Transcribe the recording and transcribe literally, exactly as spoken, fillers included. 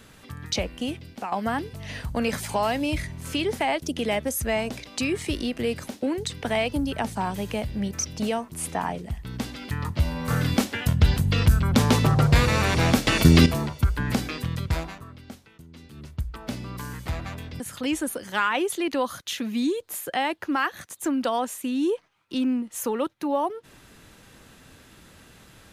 Jackie Baumann und ich freue mich, vielfältige Lebenswege, tiefe Einblicke und prägende Erfahrungen mit dir zu teilen. Ein kleines Reisli durch die Schweiz äh, gemacht, um hier zu sein, in Solothurn.